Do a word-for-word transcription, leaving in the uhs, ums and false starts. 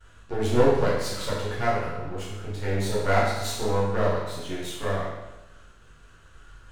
There was no place except a cabinet room which would contain so vast a store of relics as you describe.